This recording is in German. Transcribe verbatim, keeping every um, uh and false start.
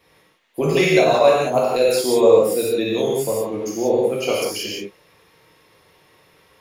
Grundlegende Arbeiten hat er zur Verbindung von Kultur- und Wirtschaftsgeschichte.